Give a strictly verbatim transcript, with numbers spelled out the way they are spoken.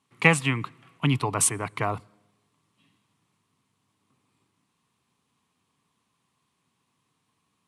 Kezdjünk a nyitóbeszédekkel.